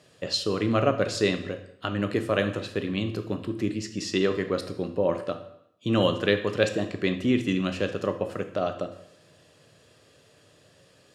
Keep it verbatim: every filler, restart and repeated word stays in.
Esso rimarrà per sempre, a meno che farai un trasferimento con tutti i rischi S E O che questo comporta. Inoltre, potresti anche pentirti di una scelta troppo affrettata.